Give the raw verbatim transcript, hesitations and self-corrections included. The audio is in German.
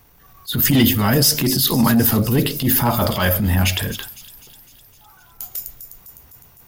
Soviel ich weiß, geht es um eine Fabrik, die Fahrradreifen herstellt.